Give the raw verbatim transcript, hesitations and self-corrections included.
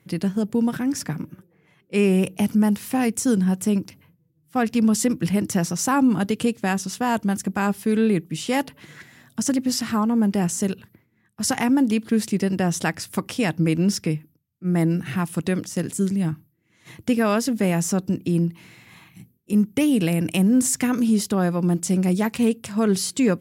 det, der hedder boomerangskam. Øh, at man før i tiden har tænkt, folk de må simpelthen tage sig sammen, og det kan ikke være så svært, man skal bare følge et budget, og så lige pludselig havner man der selv. Og så er man lige pludselig den der slags forkert menneske, man har fordømt selv tidligere. Det kan også være sådan en, en del af en anden skamhistorie, hvor man tænker, jeg kan ikke holde styr